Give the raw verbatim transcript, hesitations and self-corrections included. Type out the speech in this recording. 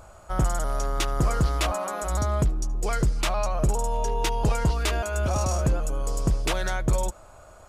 Work hard, work hard, work hard. When I go